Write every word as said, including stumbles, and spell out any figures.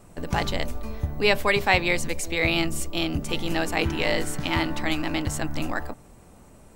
The budget. We have forty-five years of experience in taking those ideas and turning them into something workable.